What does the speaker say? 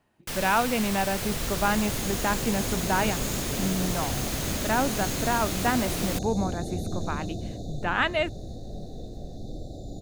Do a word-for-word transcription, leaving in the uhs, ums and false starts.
Pripravljeni na raziskovanje sveta, ki nas obdaja? No, pravzaprav danes ne bomo raziskovali. Danes